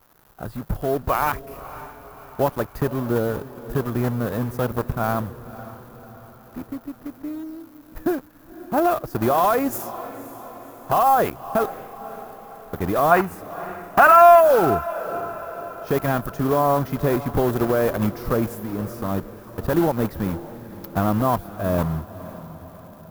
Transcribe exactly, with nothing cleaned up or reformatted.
as you pull back. What, like tiddle the tiddle the, in the inside of her palm? Hello. So the eyes. Hi. Hello. Okay, the eyes. Hello. Shake a hand for too long. She takes, she pulls it away, and you trace the inside. I tell you what makes me, and I'm not, um,